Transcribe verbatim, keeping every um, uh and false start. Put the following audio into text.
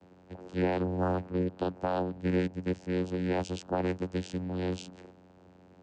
Quero um árbitro total, direito de defesa e essas quarenta testemunhas.